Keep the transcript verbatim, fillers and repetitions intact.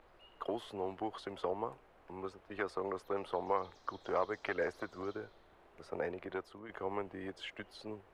großen Umbruchs im Sommer. Man muss natürlich auch sagen, dass da im Sommer gute Arbeit geleistet wurde. Da sind einige dazugekommen, die jetzt stützen,